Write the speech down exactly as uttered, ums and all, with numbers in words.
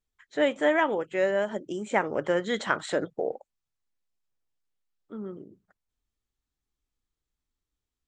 所以这让我觉得很影响我的日常生活。嗯。